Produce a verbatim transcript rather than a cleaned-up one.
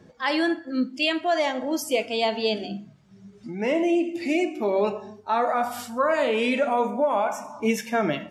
Hay un tiempo de angustia que ya viene. Many people are afraid of what is coming.